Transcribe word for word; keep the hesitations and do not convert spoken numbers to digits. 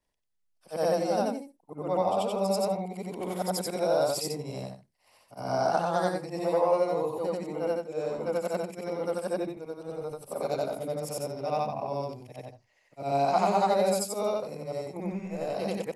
خيالي يعني قول أربعتاشر مثلا ممكن تقول خمسة كده في سني يعني. أحلى حاجة في الدنيا بقى وأخواتي ولاد ولاد خالتي كده ولاد خالي بنتفرج على الأفلام مثلا بنلعب مع بعض وبتاع. فأحلى حاجة يا اسطى إن يكون